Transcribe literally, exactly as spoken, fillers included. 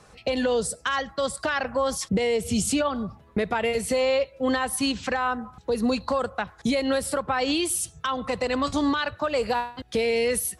en los altos cargos de decisión. Me parece una cifra pues muy corta. Y en nuestro país, aunque tenemos un marco legal que es